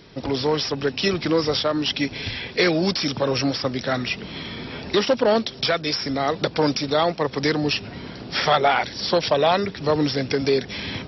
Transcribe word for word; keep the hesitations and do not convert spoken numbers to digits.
conclusões sobre aquilo que nós achamos que é útil para os moçambicanos. Eu estou pronto, já dei sinal da prontidão para podermos falar. Só falando que vamos nos entender.